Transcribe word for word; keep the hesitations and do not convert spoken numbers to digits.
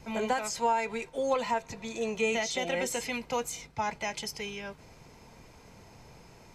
And that's why we all have to be engaged. De aceea trebuie să fim toți parte a acestui